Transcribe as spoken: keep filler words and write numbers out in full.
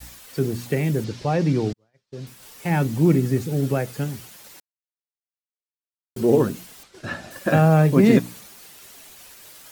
to the standard to play the All Blacks, and how good is this All Black team? Boring. Uh, yeah.